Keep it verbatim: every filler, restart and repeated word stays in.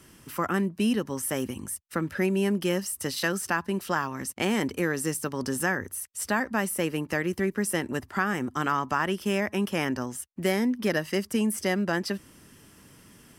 For unbeatable savings, from premium gifts to show-stopping flowers and irresistible desserts, start by saving thirty-three percent with Prime on all body care and candles. Then get a fifteen-stem bunch of